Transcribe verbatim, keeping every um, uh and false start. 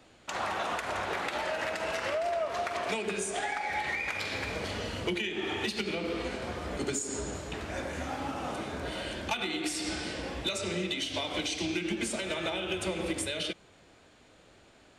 No, das... Okay, ich bin dran. Du bist... Alex, lass mir hier die Schwafelstunde. Du bist ein Analritter und kriegst Ärsche.